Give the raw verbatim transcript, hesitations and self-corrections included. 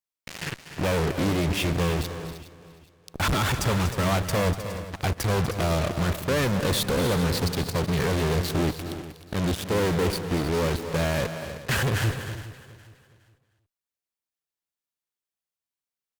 while we're eating, she goes, I told my friend, I told, I told uh, my friend a story that my sister told me earlier this week. And the story basically was that